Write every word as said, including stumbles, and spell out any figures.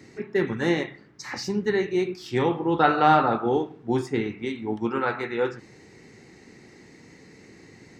그렇기 때문에 자신들에게 기업으로 달라라고 모세에게 요구를 하게 되어집니다.